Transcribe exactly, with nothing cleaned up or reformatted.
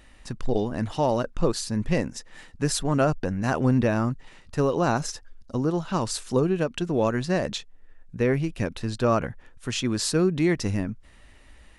to pull and haul at posts and pins, this one up and that one down, till at last a little house floated up to the water's edge. There he kept his daughter, for she was so dear to him.